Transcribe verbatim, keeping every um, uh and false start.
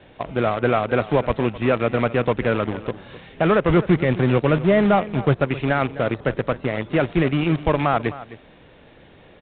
Della, della, della sua patologia, della dermatite atopica dell'adulto. E allora è proprio qui che entra in gioco l'azienda, in questa vicinanza rispetto ai pazienti, al fine di informarli